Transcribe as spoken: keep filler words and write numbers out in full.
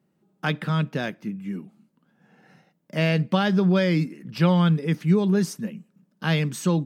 I contacted you. And by the way, John, if you're listening, I am so